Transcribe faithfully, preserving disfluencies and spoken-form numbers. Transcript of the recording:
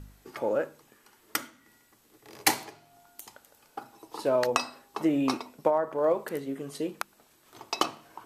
pull it. So the bar broke, as you can see.